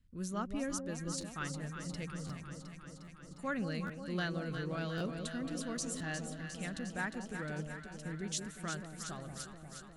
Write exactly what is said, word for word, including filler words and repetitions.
It was Lapierre's business to find him and take him home. Accordingly, the landlord of the Royal Oak turned his horse's head and cantered back up the road till he reached the front of Stolliver.